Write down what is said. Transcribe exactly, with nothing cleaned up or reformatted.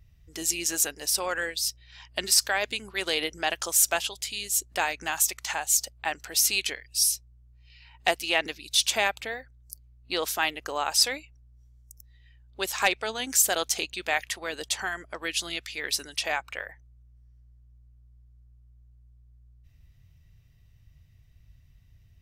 diseases and disorders, and describing related medical specialties, diagnostic tests, and procedures. At the end of each chapter, you'll find a glossary with hyperlinks that'll take you back to where the term originally appears in the chapter.